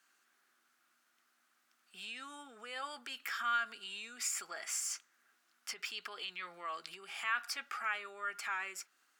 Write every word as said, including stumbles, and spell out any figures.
You will become useless to people in your world. You have to prioritize